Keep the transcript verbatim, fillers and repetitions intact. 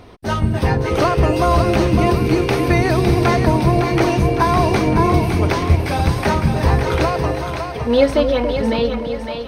Clap along if you feel like a room without a roof. Music and music and music.